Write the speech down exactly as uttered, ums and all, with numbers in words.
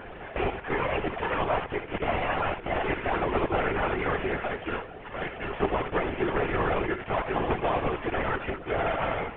So what brings you to Radio Row? You're talking with Bobo today, aren't you? Uh,